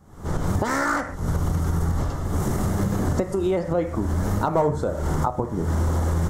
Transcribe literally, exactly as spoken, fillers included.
Teď tu E S dva a mouse a pojď.